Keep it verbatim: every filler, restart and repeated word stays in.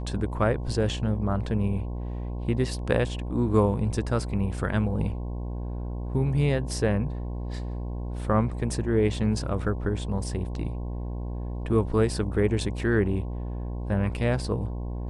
to the quiet possession of Montoni, he dispatched Ugo into Tuscany for Emily, whom he had sent, from considerations of her personal safety, to a place of greater security than a castle,